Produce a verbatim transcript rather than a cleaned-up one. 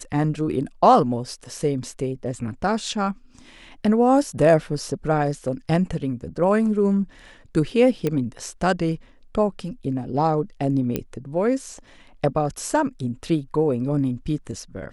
Andrew in almost the same state as Natasha, and was therefore surprised on entering the drawing room to hear him in the study talking in a loud, animated voice about some intrigue going on in Petersburg.